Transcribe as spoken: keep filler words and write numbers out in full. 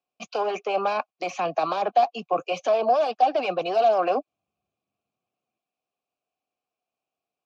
todo el tema de Santa Marta y por qué está de moda, alcalde. Bienvenido a la W.